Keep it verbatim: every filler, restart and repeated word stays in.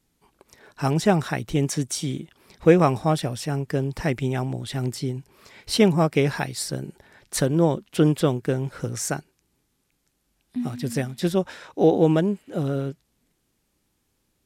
航向海天之际，回往花小香跟太平洋某乡经，献花给海神，承诺尊重跟和善。啊，就这样，就是说我我们呃